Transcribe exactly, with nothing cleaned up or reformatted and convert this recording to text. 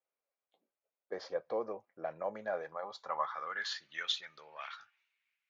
Pese a todo, la nómina de nuevos trabajadores siguió siendo baja.